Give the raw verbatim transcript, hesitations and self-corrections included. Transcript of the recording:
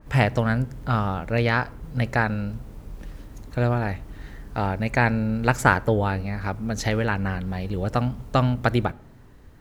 แผลตรงนั้นระยะในการเขาเรียกว่าอะไรในการรักษาตัวอย่างเงี้ยครับมันใช้เวลานานไหมหรือว่าต้องต้องปฏิบัติ